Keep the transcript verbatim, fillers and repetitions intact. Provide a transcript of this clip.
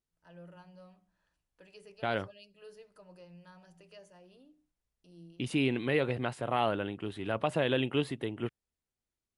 a lo random. Porque sé que no es Claro. all inclusive, como que nada más te quedas ahí Y y sí, medio que es más cerrado el All Inclusive. La pasa del All Inclusive te incluye